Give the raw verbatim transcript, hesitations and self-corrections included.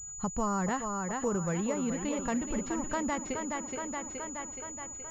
அப்பாடா ஒரு வழியா இருக்கைய கண்டுபிடிச்சு உட்கார்ந்தாச்சு.